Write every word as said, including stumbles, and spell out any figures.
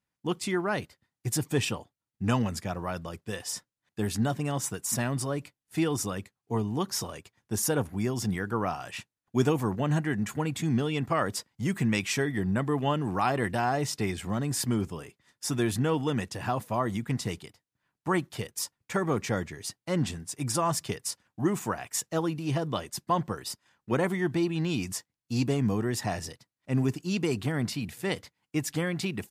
Look to your right. It's official. No one's got a ride like this. There's nothing else that sounds like, feels like, or looks like the set of wheels in your garage. With over one hundred twenty-two million parts, you can make sure your number one ride or die stays running smoothly. So there's no limit to how far you can take it. Brake kits, turbochargers, engines, exhaust kits, roof racks, L E D headlights, bumpers, whatever your baby needs, eBay Motors has it. And with eBay Guaranteed Fit, it's guaranteed to